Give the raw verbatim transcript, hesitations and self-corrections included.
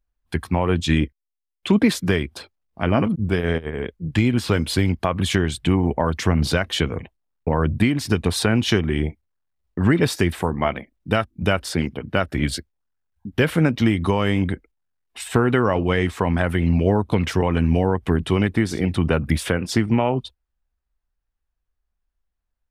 technology. To this date, a lot of the deals I'm seeing publishers do are transactional, or deals that essentially real estate for money. That that's simple, that easy. Definitely going further away from having more control and more opportunities into that defensive mode.